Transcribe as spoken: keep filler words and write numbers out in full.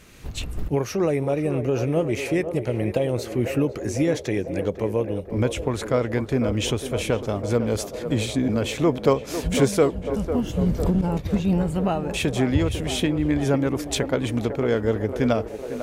Urszula i Marian Brożynowie świetnie pamiętają swój ślub z jeszcze jednego powodu. Mecz Polska-Argentyna, Mistrzostwa Świata. Zamiast iść na ślub, to wszyscy to poszli na, później na zabawę. Siedzieli, oczywiście nie mieli zamiarów, czekaliśmy dopiero jak Argentyna